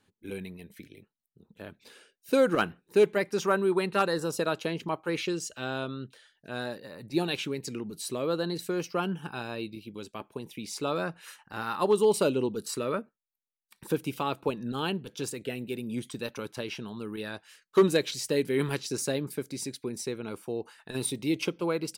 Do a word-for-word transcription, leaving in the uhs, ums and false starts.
learning and feeling. Okay. Third run, third practice run, we went out. As I said, I changed my pressures. Um, uh, Dion actually went a little bit slower than his first run. Uh, he, he was about zero point three slower. Uh, I was also a little bit slower, fifty-five point nine, but just again getting used to that rotation on the rear. Coombs actually stayed very much the same, fifty-six point seven oh four, and then Sudhir chipped away at his